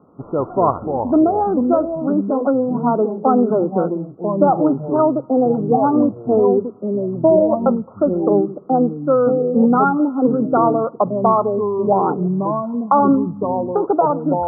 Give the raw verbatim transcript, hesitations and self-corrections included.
So far. The mayor just recently had a fundraiser that was held in a wine cave full of crystals and served nine hundred dollars a bottle wine. Um, think about his